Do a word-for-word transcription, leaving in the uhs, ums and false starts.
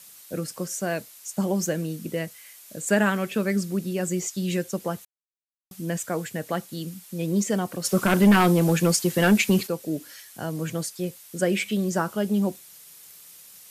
Rusko se stalo zemí, kde se ráno člověk zbudí a zjistí, že co platí, dneska už neplatí. Mění se naprosto kardinálně možnosti finančních toků, možnosti zajištění základního